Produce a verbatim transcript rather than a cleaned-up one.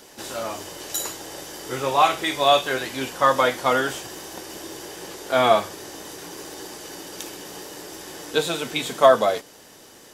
So, there's a lot of people out there that use carbide cutters. Uh, this is a piece of carbide.